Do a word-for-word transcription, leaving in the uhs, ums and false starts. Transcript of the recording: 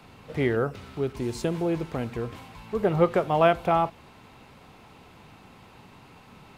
Here with the assembly of the printer, we're going to hook up my laptop.